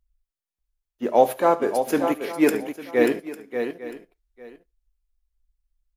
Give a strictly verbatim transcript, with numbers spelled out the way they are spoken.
Die Aufgabe ist ziemlich schwierig, gell?